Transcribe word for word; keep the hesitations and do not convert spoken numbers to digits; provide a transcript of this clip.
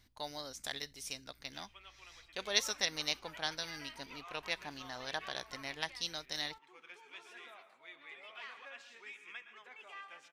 cómodo estarles diciendo que no. Yo por eso terminé comprándome mi, mi propia caminadora para tenerla aquí, no tener